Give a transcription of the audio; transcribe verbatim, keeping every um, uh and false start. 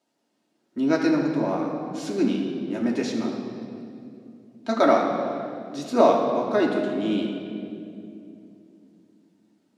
苦手なことはすぐにやめてしまう。だから実は若い時に